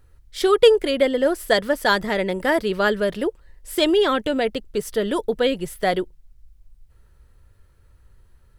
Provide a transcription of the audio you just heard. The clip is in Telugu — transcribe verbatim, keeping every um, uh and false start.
షూటింగ్ క్రీడలలో సర్వసాధారణంగా రివాల్వర్లు, సెమీ ఆటోమేటిక్ పిస్టళ్లు ఉపయోగిస్తారు.